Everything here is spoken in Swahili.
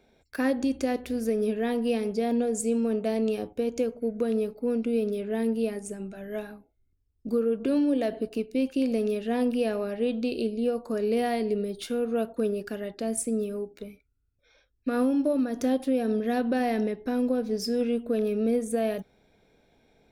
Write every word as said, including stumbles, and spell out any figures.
Kadi tatu zenye rangi ya njano zimo ndani ya pete kubwa nyekundu yenye rangi ya zambarau. Gurudumu la pikipiki lenye rangi ya waridi iliyokolea limechorwa kwenye karatasi nyeupe. Maumbo matatu ya mraba yamepangwa vizuri kwenye meza ya